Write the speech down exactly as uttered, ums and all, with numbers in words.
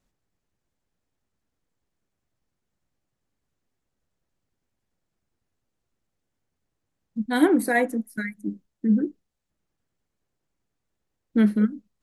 Aha, müsaitim, müsaitim. Hı hı. Hı hı.